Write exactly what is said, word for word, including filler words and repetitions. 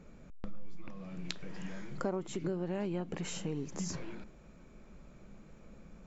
короче говоря я пришелец